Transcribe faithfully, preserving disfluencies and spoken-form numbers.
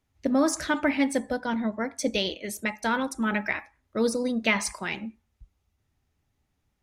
The most comprehensive book on her work to date is MacDonald's monograph, Rosaline Gascoigne.